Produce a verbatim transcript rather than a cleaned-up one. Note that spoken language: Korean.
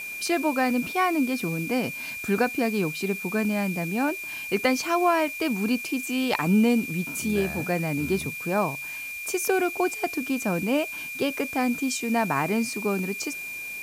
욕실 보관은 피하는 게 좋은데 불가피하게 욕실에 보관해야 한다면 일단 샤워할 때 물이 튀지 않는 위치에 네. 보관하는 게 좋고요. 칫솔을 꽂아두기 전에 깨끗한 티슈나 마른 수건으로 칫솔